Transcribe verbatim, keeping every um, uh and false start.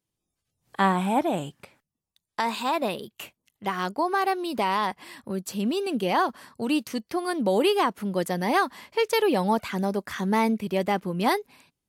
A headache. A headache. 라고 말합니다. 어, 재미있는 게요. 우리 두통은 머리가 아픈 거잖아요. 실제로 영어 단어도 가만 들여다보면